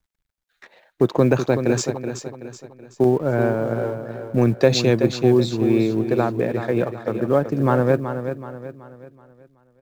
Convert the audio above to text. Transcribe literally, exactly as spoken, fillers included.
وتكون داخلة كلاسيكو آه منتشية بالفوز وتلعب بأريحية أكتر. دلوقتي المعنويات